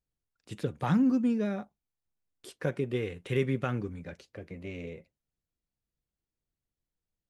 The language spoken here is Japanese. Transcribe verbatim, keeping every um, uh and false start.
実は番組がきっかけで、テレビ番組がきっかけで、